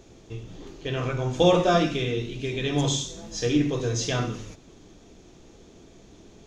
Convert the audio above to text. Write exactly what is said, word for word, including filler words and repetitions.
que nos reconforta y que, y que queremos seguir potenciando.